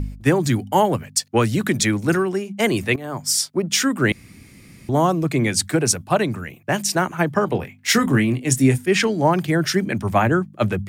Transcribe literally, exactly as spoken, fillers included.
They'll do all of it, while you can do literally anything else. With TruGreen, lawn looking as good as a putting green, that's not hyperbole. TruGreen is the official lawn care treatment provider of the